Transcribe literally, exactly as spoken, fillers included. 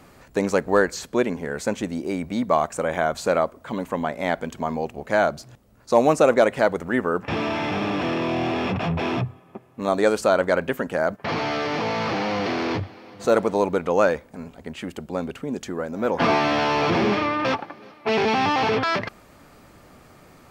Things like where it's splitting here, essentially the A B box that I have set up coming from my amp into my multiple cabs. So on one side I've got a cab with reverb, and on the other side I've got a different cab set up with a little bit of delay, and I can choose to blend between the two right in the middle.